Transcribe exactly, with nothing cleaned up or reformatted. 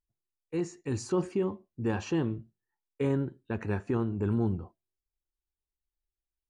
es el socio de Hashem en la creación del mundo.